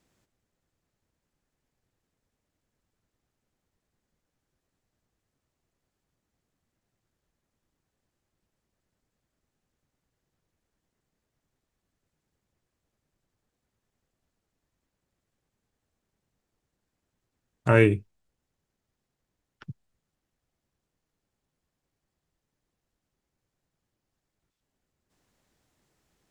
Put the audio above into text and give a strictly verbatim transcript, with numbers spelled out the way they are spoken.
اي.